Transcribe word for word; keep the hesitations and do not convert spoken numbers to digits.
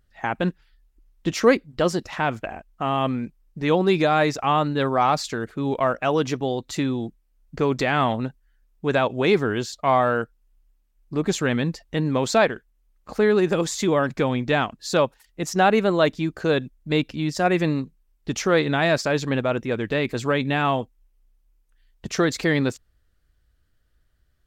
happen. Detroit doesn't have that. Um, the only guys on their roster who are eligible to go down without waivers are Lucas Raymond and Mo Seider. Clearly, those two aren't going down. So it's not even like you could make, it's not even Detroit, and I asked Yzerman about it the other day, because right now, Detroit's carrying the